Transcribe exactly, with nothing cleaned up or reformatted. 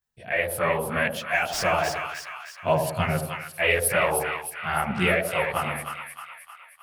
the A F L merch outside of kind of A F L, um, the A F L kind of